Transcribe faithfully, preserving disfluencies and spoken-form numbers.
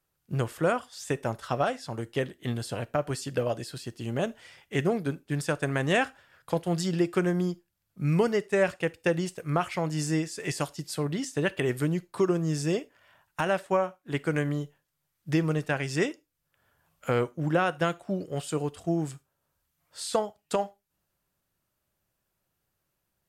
Nos-Fleurs, c'est un travail sans lequel il ne serait pas possible d'avoir des sociétés humaines. Et donc, de, d'une certaine manière, quand on dit l'économie monétaire, capitaliste, marchandisée est sortie de son lit, c'est-à-dire qu'elle est venue coloniser à la fois l'économie démonétarisée, euh, où là, d'un coup, on se retrouve sans temps